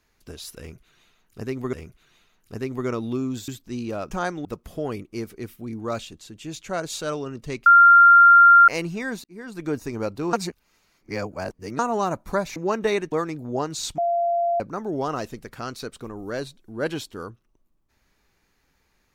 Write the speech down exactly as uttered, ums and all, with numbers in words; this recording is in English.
this thing. I think we're going. I think we're going to lose the uh, time, the point if if we rush it. So just try to settle in and take. And here's here's the good thing about doing it. Yeah, not a lot of pressure. One day at learning one small step. Number one, I think the concept's going to res- register.